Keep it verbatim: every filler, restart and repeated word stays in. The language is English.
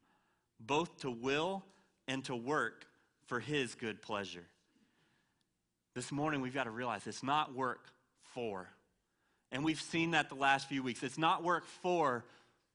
both to will and to work for his good pleasure. This morning, we've got to realize it's not work for. And we've seen that the last few weeks. It's not work for